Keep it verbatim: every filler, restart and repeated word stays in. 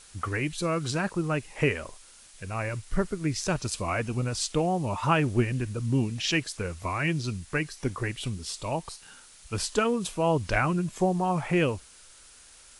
Grapes are exactly like hail, and I am perfectly satisfied that when a storm or high wind and the moon shakes their vines and breaks the grapes from the stalks, the stones fall down and form our hail.